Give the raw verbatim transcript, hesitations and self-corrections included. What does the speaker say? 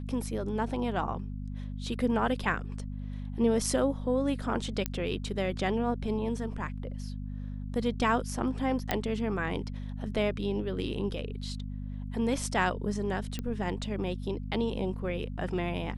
concealed nothing at all. She could not account, and it was so wholly contradictory to their general opinions and practice, that a doubt sometimes entered her mind of their being really engaged, and this doubt was enough to prevent her making any inquiry of Marianne.